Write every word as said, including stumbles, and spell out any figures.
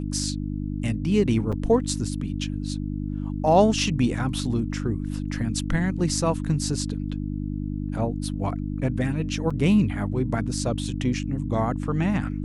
and deity reports the speeches. All should be absolute truth, transparently self-consistent. Else what advantage or gain have we by the substitution of God for man?